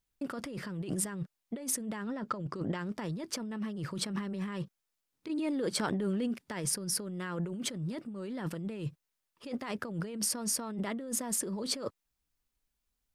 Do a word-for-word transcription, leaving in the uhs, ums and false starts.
có thể khẳng định rằng đây xứng đáng là cổng cực đáng tải nhất trong năm hai nghìn không trăm hai mươi hai. Tuy nhiên lựa chọn đường link tải Son Son nào đúng chuẩn nhất mới là vấn đề. Hiện tại cổng game Son Son đã đưa ra sự hỗ trợ